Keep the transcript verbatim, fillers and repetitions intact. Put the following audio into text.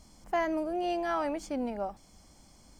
แฟนมึงก็งี่เง่ายังไม่ชินอีกเหรอ